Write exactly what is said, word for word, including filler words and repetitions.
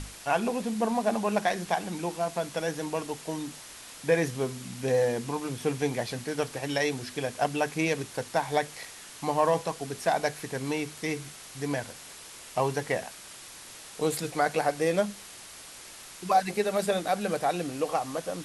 على لغه البرمجه انا بقول لك عايز اتعلم لغه، فانت لازم برضو تكون دارس ببروبلم سولفنج عشان تقدر تحل اي مشكله تقابلك. هي بتفتح لك مهاراتك وبتساعدك في تنميه ايه دماغك او ذكائك. وصلت معاك لحد هنا؟ وبعد كده مثلا قبل ما اتعلم اللغه عامه